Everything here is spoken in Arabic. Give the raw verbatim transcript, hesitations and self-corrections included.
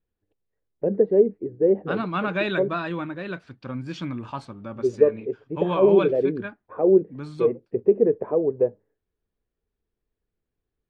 فانت شايف ازاي احنا انا ما انا جاي لك بنوصل. بقى، ايوه انا جاي لك في الترانزيشن اللي حصل ده، بس بالظبط، يعني في هو هو تحول غريب، الفكره. تحول. يعني بالظبط. تفتكر التحول ده